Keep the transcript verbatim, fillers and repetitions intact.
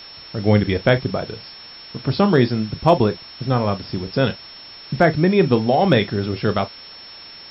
are going to be affected by this. But for some reason, the public is not allowed to see what's in it. In fact, many of the lawmakers, which are about